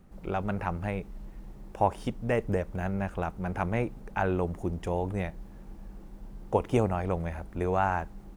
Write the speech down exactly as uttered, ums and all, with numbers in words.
แล้วมันทำให้พอคิดได้แบบนั้นนะครับมันทำให้อารมณ์คุณโจ๊กเนี่ยกดเกลี้ยวน้อยลงไหมครับหรือว่า